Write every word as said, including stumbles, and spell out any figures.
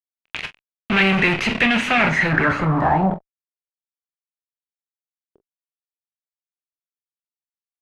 Mae'n byw tipyn o ffordd heibio Llundain.